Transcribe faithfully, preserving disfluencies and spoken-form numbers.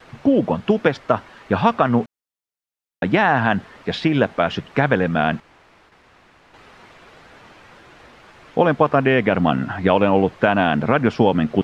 kuukon tupesta ja hakannut jäähän ja sillä päässyt kävelemään. Olen Pata Degerman ja olen ollut tänään Radio Suomen